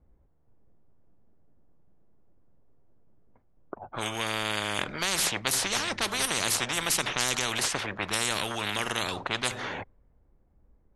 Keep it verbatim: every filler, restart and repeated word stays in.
هو ماشي، بس يعني طبيعي، اصل دي مثلا حاجة ولسه في البداية، اول مرة او كده.